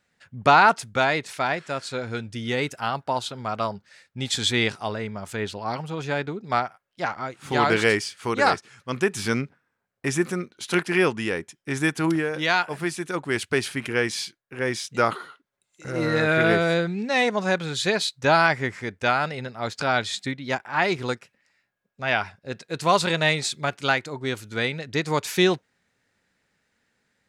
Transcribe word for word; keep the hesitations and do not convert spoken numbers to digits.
baat bij het feit dat ze hun dieet aanpassen, maar dan niet zozeer alleen maar vezelarm zoals jij doet, maar ja, voor juist, de race, voor de ja. race. Want dit is een, is dit een structureel dieet? Is dit hoe je, ja. of is dit ook weer specifiek race, race dag? Uh, uh, nee, want we hebben ze zes dagen gedaan in een Australische studie. Ja, eigenlijk, nou ja, het, het was er ineens, maar het lijkt ook weer verdwenen. Dit wordt veel